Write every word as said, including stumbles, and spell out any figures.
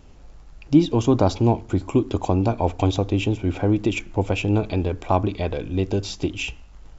this also does not preclude the conduct of consultations with heritage professionals and the public at A later stage